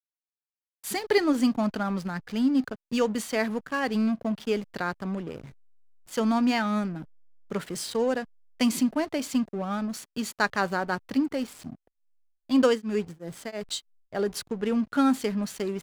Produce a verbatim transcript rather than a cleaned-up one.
Sempre nos encontramos na clínica e observo o carinho com que ele trata a mulher. Seu nome é Ana, professora, tem cinquenta e cinco anos e está casada há trinta e cinco. Em dois mil e dezessete, ela descobriu um câncer no seio